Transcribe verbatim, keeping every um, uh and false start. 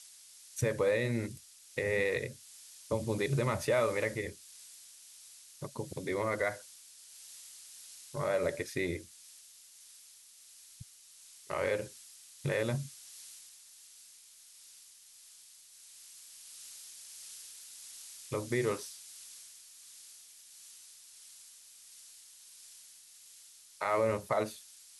se pueden eh, confundir demasiado. Mira que nos confundimos acá. Vamos a ver la que sigue. A ver, léela. Los Beatles. Ah, bueno, falso.